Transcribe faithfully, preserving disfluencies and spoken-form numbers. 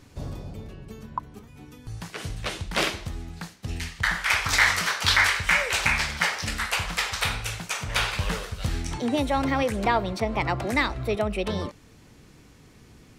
影片中，他为频道名称感到苦恼，最终决定以